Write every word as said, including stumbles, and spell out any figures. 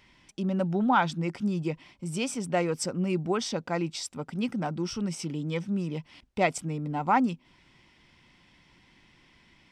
Именно бумажные книги. Здесь издается наибольшее количество книг на душу населения в мире. Пять наименований